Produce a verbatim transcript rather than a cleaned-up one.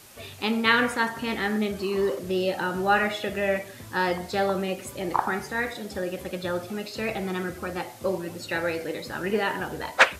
And now in a saucepan, I'm gonna do the um, water, sugar, uh, jello mix, and the cornstarch until it gets like a gelatin mixture, and then I'm gonna pour that over the strawberries later. So I'm gonna do that and I'll be back.